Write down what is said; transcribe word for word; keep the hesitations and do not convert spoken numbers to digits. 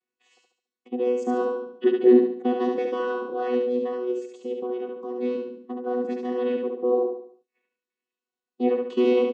그래서 방금 내가 와인이나 위스키 뭐 이런 거는 한번 생각을 해보고 이렇게